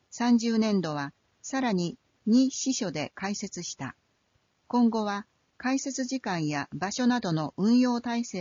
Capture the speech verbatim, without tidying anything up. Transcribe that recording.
さんじゅうねんどはさらにに支所で開設した。今後は開設時間や場所などの運用体制